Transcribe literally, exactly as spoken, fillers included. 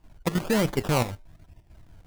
Have you drank at all?